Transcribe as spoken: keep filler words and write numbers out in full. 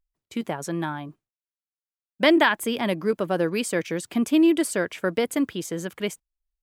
two thousand nine. Bendazzi and a group of other researchers continued to search for bits and pieces of Christ-